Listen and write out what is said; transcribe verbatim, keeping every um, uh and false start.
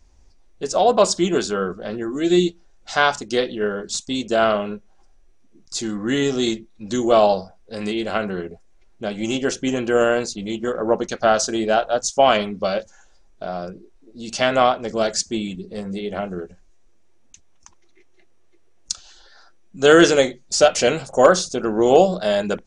it's all about speed reserve, and you really have to get your speed down to really do well in the eight hundred. Now you need your speed endurance, you need your aerobic capacity, that, that's fine, but uh, you cannot neglect speed in the eight hundred. There is an exception, of course, to the rule, and the